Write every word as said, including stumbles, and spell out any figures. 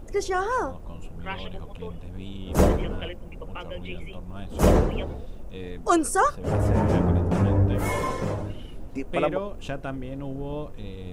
Che c'ha? Consumidori, con cliente vivo, con intorno a eso. Eh, ¿Onza? Pero ya también hubo eh,